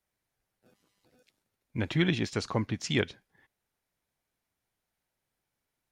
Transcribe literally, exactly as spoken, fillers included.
Natürlich ist das kompliziert.